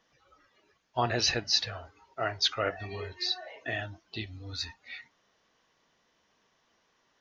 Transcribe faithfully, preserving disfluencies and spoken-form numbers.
On his headstone are inscribed the words "an die Musik".